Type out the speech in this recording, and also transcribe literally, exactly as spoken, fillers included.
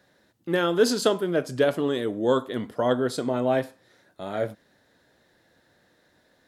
Now, this is something that's definitely a work in progress in my life. Uh, I've